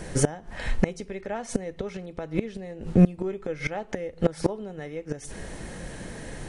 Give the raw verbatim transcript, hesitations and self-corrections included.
глаза, на эти прекрасные, тоже неподвижные, не горько сжатые, но словно навек застывшие